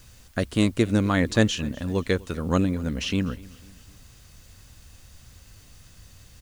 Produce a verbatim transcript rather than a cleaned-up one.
I can't give them my attention and look after the running of the machinery.